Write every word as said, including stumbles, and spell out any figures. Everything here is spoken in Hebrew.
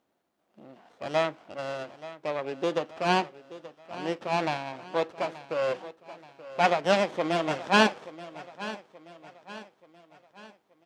שלום, טוב, אבידו דוט קום, אני כאן לפודקאסט קו הדרך שומר מרחק.